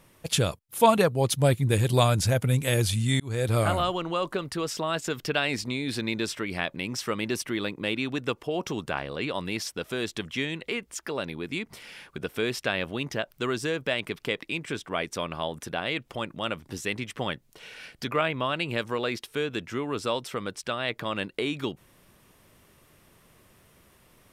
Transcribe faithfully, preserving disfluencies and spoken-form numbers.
Catch up. Find out what's making the headlines happening as you head home. Hello and welcome to a slice of today's news and industry happenings from Industry Link Media with the Portal Daily. On this, the first of June, it's Glennie with you. With the first day of winter, the Reserve Bank have kept interest rates on hold today at zero point one of a percentage point. De Grey Mining have released further drill results from its Diacon and Eagle